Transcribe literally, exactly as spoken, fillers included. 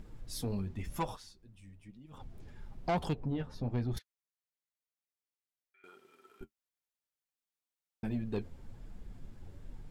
sont des forces du, du livre. Entretenir son réseau social. Un livre